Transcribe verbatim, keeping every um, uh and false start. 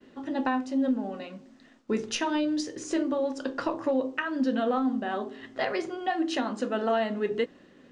Up and about in the morning. With chimes, cymbals, a cockerel and an alarm bell, there is no chance of a lion with this.